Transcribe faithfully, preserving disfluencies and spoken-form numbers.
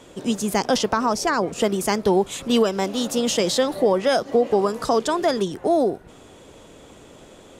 预计在二十八号下午顺利三读。立委们历经水深火热，郭国文口中的礼物。